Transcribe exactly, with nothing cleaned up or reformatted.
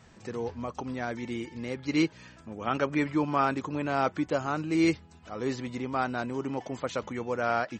metero makumyabiri n'ebyiri. Mu buhanga bw'ibyuma ndi kumwe na Peter Handley. Aloys Bigirimana niwe urimo kumfasha kuyobora